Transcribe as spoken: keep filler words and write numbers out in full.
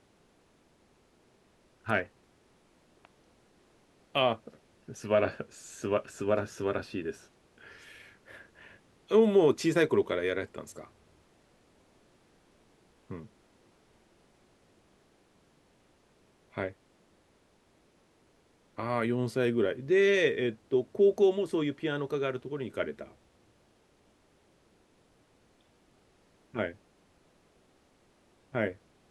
はい。あ、素晴ら、すば、素晴ら、素晴らしいです。うんもう小さい頃からやられてたんですか？うん。はい。ああ、よんさいぐらい。で、えっと、高校もそういうピアノ科があるところに行かれた。はい。はい。